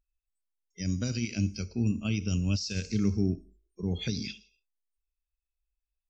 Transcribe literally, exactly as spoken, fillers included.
ينبغي أن تكون أيضا وسائله روحية.